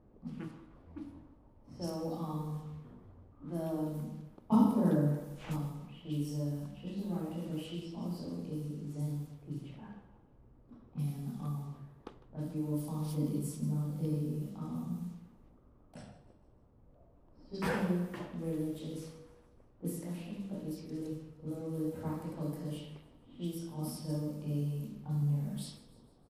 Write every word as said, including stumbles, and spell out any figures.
So um, the author, um, she's a she's a writer, but she's also a Zen teacher, and um, like you will find that it's not a um, super religious discussion, but it's really a little bit practical because she's also a, a nurse.